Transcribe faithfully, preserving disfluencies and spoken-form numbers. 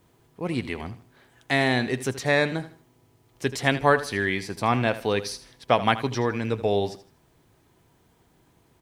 what are you doing? And it's a ten, it's a ten-part series. It's on Netflix. It's about Michael Jordan and the Bulls.